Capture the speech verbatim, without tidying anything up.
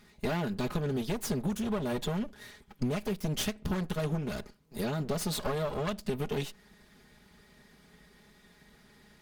Ja, da kommen wir nämlich jetzt in gute Überleitung. Merkt euch den Checkpoint dreihundert. Ja, das ist euer Ort, der wird euch